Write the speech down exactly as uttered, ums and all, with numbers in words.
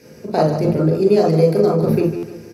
പരത്തിയിട്ടുണ്ട്. ഇനി അതിലേക്ക് നമുക്ക്